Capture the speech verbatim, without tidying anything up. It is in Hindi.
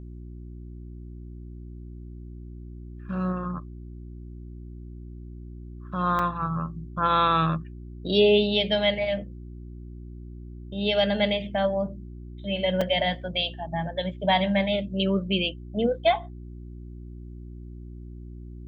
हाँ हाँ हाँ हाँ। ये ये तो मैंने, ये वाला मैंने इसका वो ट्रेलर वगैरह तो देखा था, मतलब इसके बारे में मैंने न्यूज भी देखी, न्यूज क्या।